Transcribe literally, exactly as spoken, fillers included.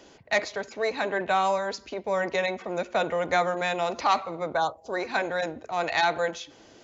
extra three hundred dollars people are getting from the federal government on top of about three hundred on average